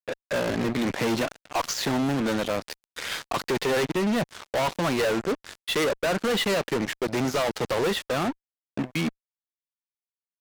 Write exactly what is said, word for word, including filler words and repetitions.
e, ne bileyim heyecan, aksiyonlu mu denir artık, aktivitelere gidince o aklıma geldi. Şey, arkadaş şey yapıyormuş, böyle denizaltı dalış falan. Bir